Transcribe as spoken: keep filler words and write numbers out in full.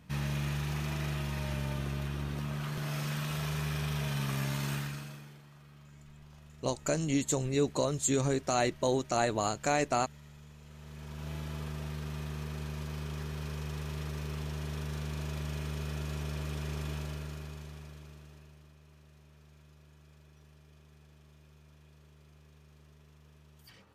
落緊雨仲要趕住去大埔大華街打